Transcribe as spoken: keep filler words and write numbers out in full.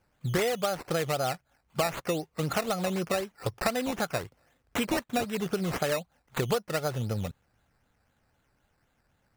बे बास ड्राइभारा बासखौ ओंखारलांनायनिफ्राय होबथानायनि थाखाय टिकेट नायगिरिफोरनि सायाव जोबोद रागा जोंदोंमोन।